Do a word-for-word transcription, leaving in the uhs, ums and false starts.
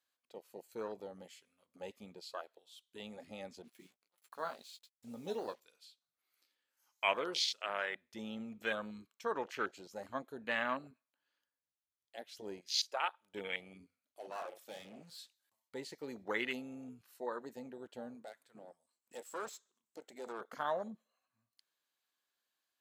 to fulfill their mission of making disciples, being the hands and feet of Christ in the middle of this. Others, I deemed them turtle churches. They hunkered down, actually stopped doing a lot of things, basically waiting for everything to return back to normal. At first, put together a column